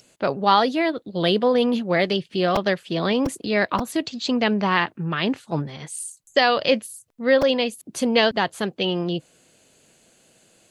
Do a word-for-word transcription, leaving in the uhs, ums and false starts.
But while you're labeling where they feel their feelings, you're also teaching them that mindfulness. So it's really nice to know that's something you